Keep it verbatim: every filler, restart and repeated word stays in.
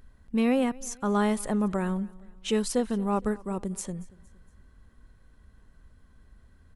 Mary Epps, Elias Emma Brown, Joseph and Robert Robinson.